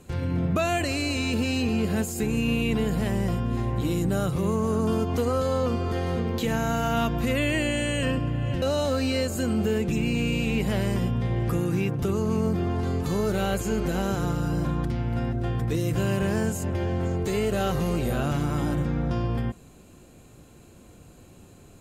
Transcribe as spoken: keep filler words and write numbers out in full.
बड़ी ही हसीन है ये ना हो तो क्या फिर तो ये जिंदगी है कोई तो हो राज़दार बेगरज तेरा हो यार।